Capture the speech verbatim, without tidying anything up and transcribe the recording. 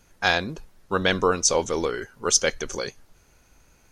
and "Remembrance of Illu", respectively.